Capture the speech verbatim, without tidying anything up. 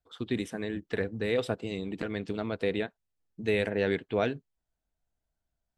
pues, utilizan el tres D, o sea, tienen literalmente una materia de realidad virtual